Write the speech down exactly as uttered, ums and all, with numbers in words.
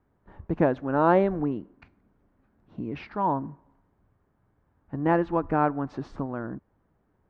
Because when I am weak, He is strong. And that is what God wants us to learn.